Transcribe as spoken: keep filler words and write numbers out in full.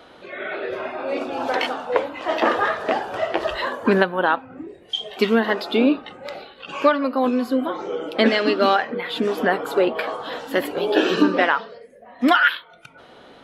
We leveled up, did what I had to do, got him a gold and a silver, and then we got nationals next week, so let's make it even better. Mwah!